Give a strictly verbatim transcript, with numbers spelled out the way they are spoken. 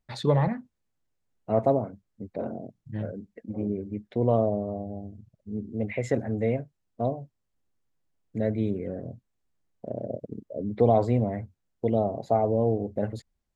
محسوبة معانا؟ اه طبعا انت، مم. دي دي بطولة من حيث الأندية. اه نادي، بطولة عظيمة يعني، بطولة صعبة وتنافسية